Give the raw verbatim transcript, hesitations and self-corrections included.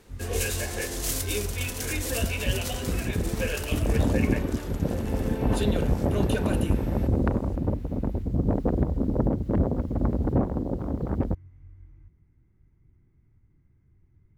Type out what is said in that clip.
Infiltrita nella base e recupera il nostro esperimento. Signore, pronti a partire.